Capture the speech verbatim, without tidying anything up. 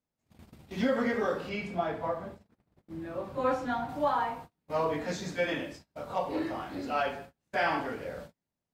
Did you ever give her a key to my apartment? No, of course not. Why? Well, because she's been in it a couple of times. I've found her there.